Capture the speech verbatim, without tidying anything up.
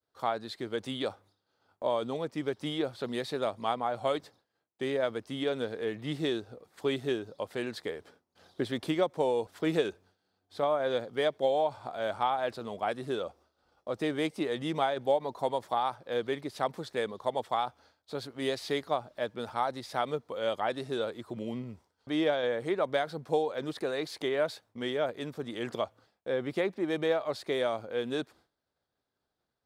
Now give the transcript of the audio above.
socialdemokratiske værdier. Og nogle af de værdier, som jeg sætter meget, meget højt, det er værdierne lighed, frihed og fællesskab. Hvis vi kigger på frihed, så er det, hver borger har altså nogle rettigheder. Og det er vigtigt, at lige meget hvor man kommer fra, hvilket samfundslag man kommer fra, så vil jeg sikre, at man har de samme rettigheder i kommunen. Vi er helt opmærksom på, at nu skal der ikke skæres mere inden for de ældre. Vi kan ikke blive ved med at skære ned.